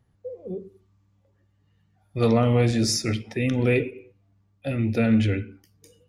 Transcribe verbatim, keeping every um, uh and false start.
The language is certainly endangered.